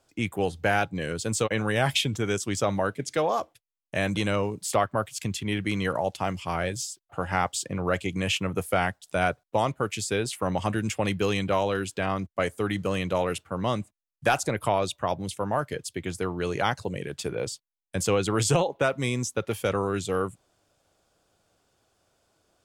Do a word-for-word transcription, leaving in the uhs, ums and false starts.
equals bad news. And so in reaction to this, we saw markets go up. And, you know, stock markets continue to be near all-time highs, perhaps in recognition of the fact that bond purchases from one hundred twenty billion dollars down by thirty billion dollars per month, that's going to cause problems for markets because they're really acclimated to this. And so as a result, that means that the Federal Reserve